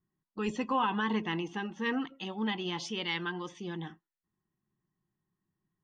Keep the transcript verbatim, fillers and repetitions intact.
Goizeko hamarretan izan zen egunari hasiera emango ziona.